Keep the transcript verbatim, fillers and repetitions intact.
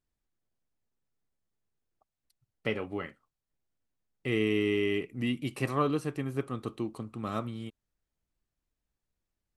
Pero bueno. Eh, ¿y, y qué rol, o sea, tienes de pronto tú con tu mami?